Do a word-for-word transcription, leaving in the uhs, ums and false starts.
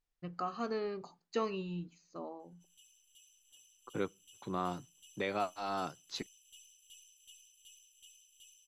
않을까 하는 걱정이 있어. 그랬구나. 내가